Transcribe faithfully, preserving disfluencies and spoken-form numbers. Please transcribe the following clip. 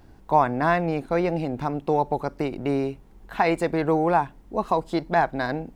ก่อนหน้านี้เขายังเห็นทำตัวปกติดีใครจะไปรู้ล่ะว่าเขาคิดแบบนั้น